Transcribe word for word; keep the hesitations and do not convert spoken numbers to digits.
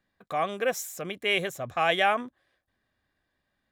काङ्ग्रेस्समितेः सभायां